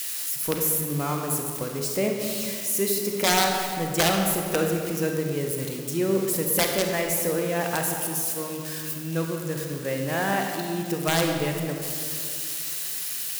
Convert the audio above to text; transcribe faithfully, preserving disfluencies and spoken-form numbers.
се какво да се занимаваме за в бъдеще. Също така, надявам се този епизод да ви е заредил. След всяка една история аз се чувствам много вдъхновена и това е идеята на